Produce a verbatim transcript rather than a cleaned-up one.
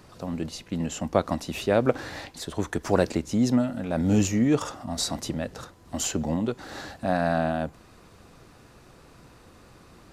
Un certain nombre de disciplines ne sont pas quantifiables. Il se trouve que pour l'athlétisme, la mesure en centimètres, en secondes, euh,